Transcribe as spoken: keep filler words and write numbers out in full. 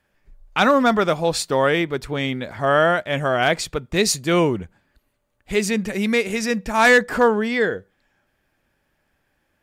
I don't remember the whole story between her and her ex, but this dude, his ent- he made his entire career